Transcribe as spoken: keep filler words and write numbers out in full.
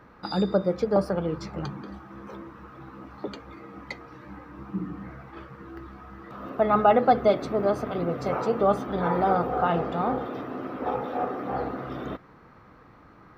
அடுப்பத்தை வச்சு தோசை கழுவி வச்சுக்கலாம். இப்போ நம்ம அடுப்பத்தை வச்சு தோசை கழுவி வச்சாச்சு. தோசைகள் நல்லா காயிட்டோம்.